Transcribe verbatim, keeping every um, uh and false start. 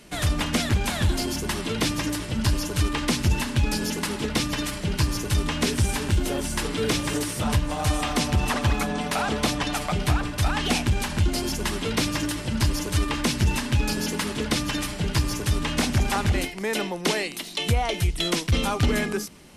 I make minimum wage. Yeah, you do. I wear the